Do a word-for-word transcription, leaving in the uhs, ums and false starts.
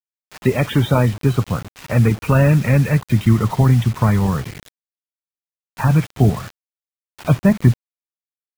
They exercise discipline, and they plan and execute according to priorities. Habit four. Effective